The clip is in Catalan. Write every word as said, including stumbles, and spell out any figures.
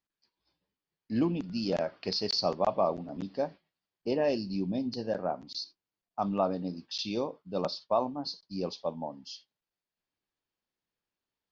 L'únic dia que se salvava una mica era el Diumenge de Rams, amb la benedicció de les palmes i els palmons.